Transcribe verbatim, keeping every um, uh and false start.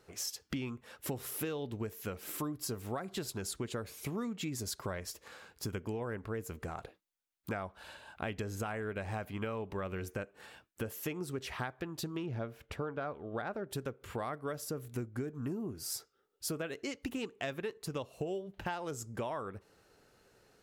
being fulfilled with the fruits of righteousness which are through Jesus Christ, to the glory and praise of God. Now, I desire to have you know, brothers, that the things which happened to me have turned out rather to the progress of the good news, so that it became evident to the whole palace guard